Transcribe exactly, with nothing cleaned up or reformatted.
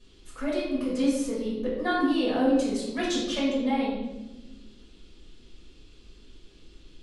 Credit in Cadiz City, but none here owing to this wretched change of name.